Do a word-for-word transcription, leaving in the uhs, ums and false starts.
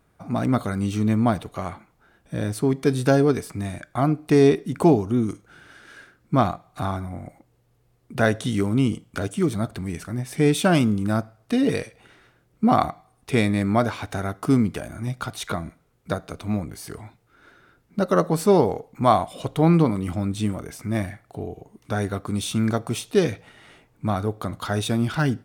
まあ、今からにじゅうねんまえとか、えー、そういった時代はですね、安定イコール、まあ、あの、大企業に、大企業じゃなくてもいいですかね、正社員になって、まあ、定年まで働くみたいなね、価値観だったと思うんですよ。だからこそ、まあ、ほとんどの日本人はですね、こう、大学に進学して、まあ、どっかの会社に入っ